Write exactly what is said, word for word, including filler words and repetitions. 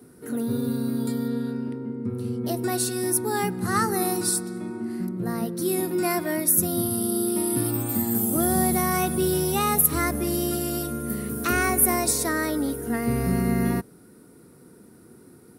clean. If my shoes were polished like you've never seen, would I be as happy as a shiny clam?